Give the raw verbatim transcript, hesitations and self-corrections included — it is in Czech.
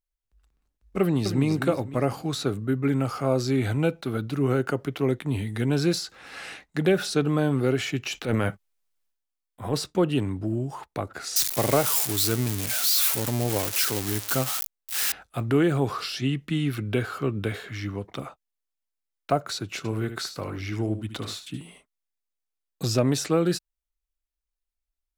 První zmínka o prachu se v Bibli nachází hned ve druhé kapitole knihy Genesis, kde v sedmém verši čteme: Hospodin Bůh pak z prachu země sformoval člověka a do jeho chřípí vdechl dech života. Tak se člověk stal živou bytostí. Zamysleli